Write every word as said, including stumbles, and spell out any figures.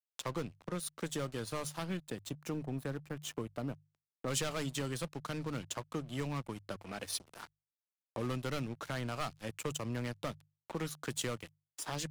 적은 쿠르스크 지역에서 사흘째 집중 공세를 펼치고 있다며 러시아가 이 지역에서 북한군을 적극 이용하고 있다고 말했습니다. 언론들은 우크라이나가 애초 점령했던 쿠르스크 지역에 사십